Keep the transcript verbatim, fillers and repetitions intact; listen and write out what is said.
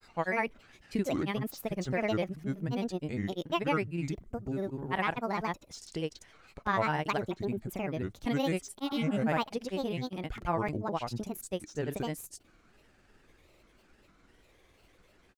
hard to enhance the conservative movement in a very blue, radical left state by electing conservative candidates and by educating and empowering Washington state citizens